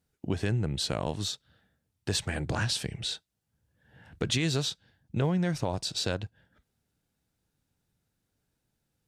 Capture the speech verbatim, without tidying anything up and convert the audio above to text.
within themselves, "This man blasphemes." But Jesus, knowing their thoughts, said,